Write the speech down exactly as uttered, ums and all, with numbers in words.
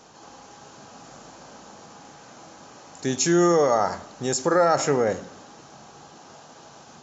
ты че не спрашивай